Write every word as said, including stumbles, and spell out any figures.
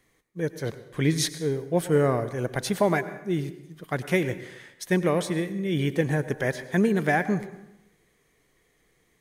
politisk ordfører eller partiformand i Radikale, stempler også i den, i den her debat. Han mener hverken